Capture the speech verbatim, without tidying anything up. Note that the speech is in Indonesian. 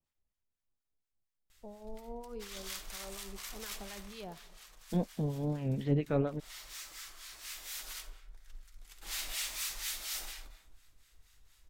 Oh iya ya kalau long weekend apalagi ya? Mm-mm. Jadi kalau